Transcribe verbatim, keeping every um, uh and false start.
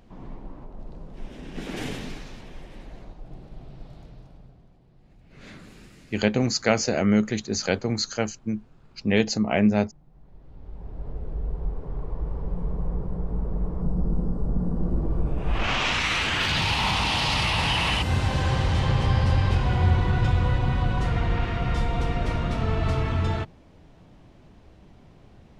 Die Rettungsgasse ermöglicht es Rettungskräften, schnell zum Einsatz